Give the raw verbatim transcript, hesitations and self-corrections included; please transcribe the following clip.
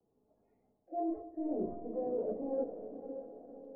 Kent Police today appears